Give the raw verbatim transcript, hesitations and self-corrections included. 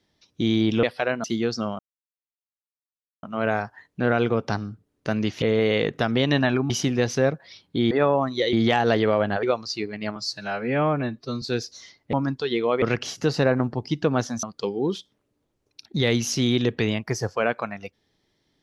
y lo viajaran a ellos no, no era, no era algo tan, tan difícil. Eh, también en algo difícil de hacer, y, y ya la llevaba en avión, íbamos y veníamos en el avión, entonces en un momento llegó, los requisitos eran un poquito más en autobús, y ahí sí le pedían que se fuera con el